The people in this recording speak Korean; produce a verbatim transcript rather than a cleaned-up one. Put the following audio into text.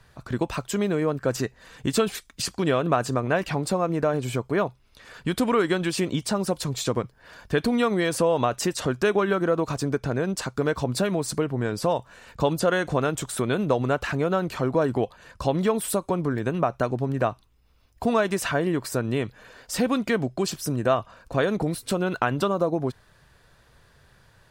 그리고 박주민 의원까지 이천십구 년 마지막 날 경청합니다 해주셨고요. 유튜브로 의견 주신 이창섭 청취자분, 대통령 위에서 마치 절대 권력이라도 가진 듯하는 작금의 검찰 모습을 보면서 검찰의 권한 축소는 너무나 당연한 결과이고 검경 수사권 분리는 맞다고 봅니다. 콩 아이디 사일육사 님, 세 분께 묻고 싶습니다. 과연 공수처는 안전하다고 보십니까?